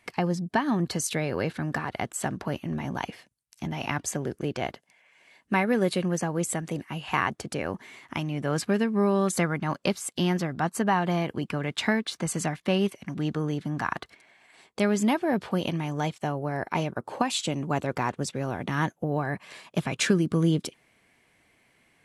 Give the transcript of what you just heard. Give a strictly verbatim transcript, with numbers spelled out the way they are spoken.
I was bound to stray away from God at some point in my life, and I absolutely did. My religion was always something I had to do. I knew those were the rules. There were no ifs, ands, or buts about it. We go to church, this is our faith, and we believe in God. There was never a point in my life, though, where I ever questioned whether God was real or not, or if I truly believed